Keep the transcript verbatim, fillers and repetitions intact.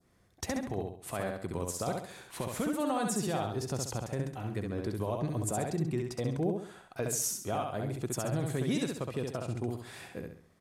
Tempo feiert Geburtstag. Vor fünfundneunzig Jahren ist das Patent angemeldet worden und seitdem gilt Tempo als ja eigentlich Bezeichnung für jedes Papiertaschentuch.